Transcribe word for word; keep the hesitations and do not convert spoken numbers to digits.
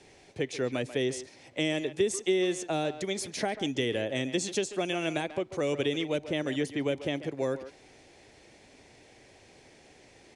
picture of my face. And this is uh, doing some tracking data. And this is just running on a MacBook Pro, but any webcam or U S B webcam could work.